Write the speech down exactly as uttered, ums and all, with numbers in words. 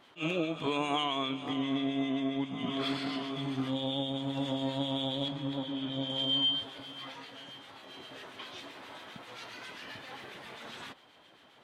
مبعدون